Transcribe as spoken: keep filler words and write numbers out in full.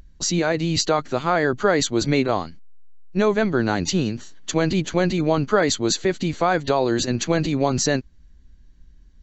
C I D stock. The higher price was made on November nineteenth, twenty twenty-one. Price was fifty-five dollars and twenty-one cents.